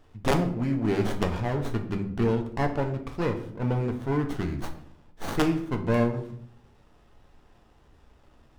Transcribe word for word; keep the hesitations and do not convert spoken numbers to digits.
Don't we wish the house had been built up on the cliff among the fir trees, safe above?